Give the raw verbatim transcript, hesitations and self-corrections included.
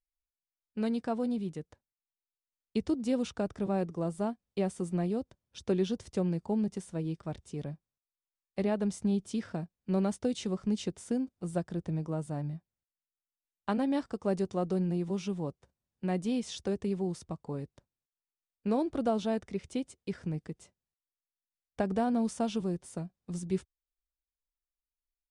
Но никого не видит. И тут девушка открывает глаза и осознает, что лежит в темной комнате своей квартиры. Рядом с ней тихо, но настойчиво хнычет сын с закрытыми глазами. Она мягко кладет ладонь на его живот, надеясь, что это его успокоит. Но он продолжает кряхтеть и хныкать. Тогда она усаживается, взбив